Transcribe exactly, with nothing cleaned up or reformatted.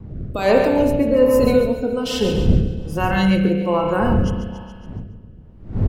Поэтому избегают серьезных отношений, заранее предполагая,